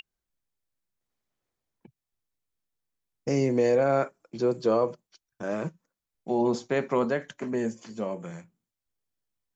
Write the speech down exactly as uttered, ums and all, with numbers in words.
नहीं, मेरा जो जॉब है वो उस पे प्रोजेक्ट बेस्ड जॉब है।